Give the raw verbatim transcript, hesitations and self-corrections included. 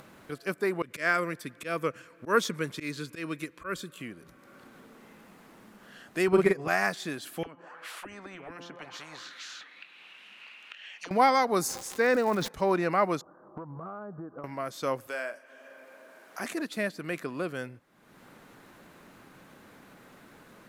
Because if they were gathering together, worshiping Jesus, they would get persecuted. They would get lashes for freely worshiping Jesus. And while I was standing on this podium, I was reminded of myself that I get a chance to make a living